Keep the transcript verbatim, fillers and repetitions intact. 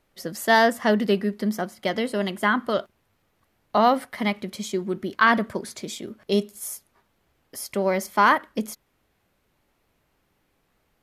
of cells, how do they group themselves together? So an example of connective tissue would be adipose tissue. It stores fat, it